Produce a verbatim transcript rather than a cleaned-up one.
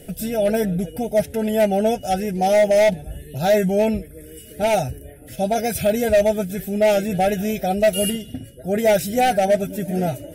অনেক দুঃখ কষ্ট নিয়ে মনত আজি মা বাপ ভাই বোন হ্যাঁ সবাকে ছাড়িয়ে যাবা হচ্ছে পুনা আজি বাড়ি থেকে কান্দা করি করি আসিয়া যাবা হচ্ছে পুনা।